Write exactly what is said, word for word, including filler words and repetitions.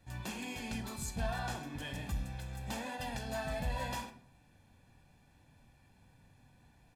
y búscame en el aire.